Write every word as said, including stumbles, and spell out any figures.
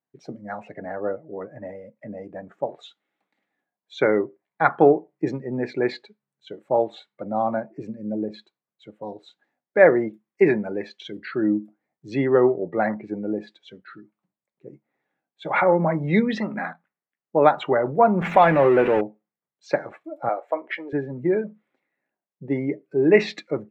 it's something else like an error or an A, an A then false. So apple isn't in this list, so false. Banana isn't in the list, so false. Berry is in the list, so true. Zero or blank is in the list, so true. Okay. So how am I using that? Well, that's where one final little set of uh, functions is in here. The list of